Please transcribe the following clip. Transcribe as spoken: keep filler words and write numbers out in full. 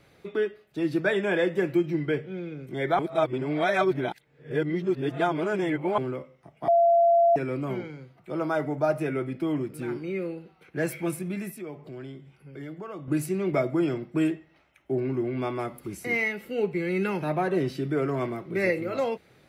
pé ṣe bẹ́yìn náà rẹ̀ jẹ́ tójú ń bẹ̀ ẹ̀ bá ta pè ní wọn wáyà òkèlà ẹ̀ mí ló ti lè já àmọ́ náà ní ìbọn wọn lọ àpá ẹ̀ lọ náà ọlọ́ máa kó bá tiẹ̀ lọ bí tó rò tí o responsibility ọkùnrin èèyàn gbọ́dọ̀ gbé sínú ìgbàgbọ́ èèyàn pé òun lòun máa máa pèsè fún obìnrin náà tá a bá dẹ̀ ń ṣe bẹ́ẹ̀ ọlọ́run á máa pèsè bẹ́ẹ̀ ni ọlọ́run